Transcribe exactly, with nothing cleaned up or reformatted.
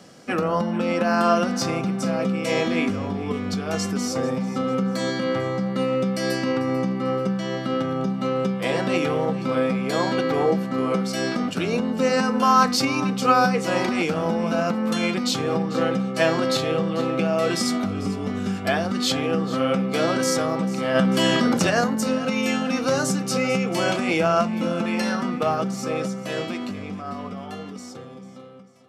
They're all made out of ticky tacky and they all look just the same. And they all play on the golf course, drink their martini dries, and they all have pretty children, and the children go to school, and the children go to summer camp, and down to the university where they are put in boxes and they